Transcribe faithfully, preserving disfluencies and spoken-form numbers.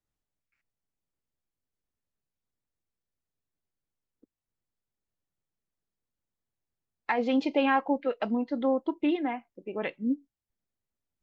A gente tem a cultura muito do tupi, né? Tupi-guarani.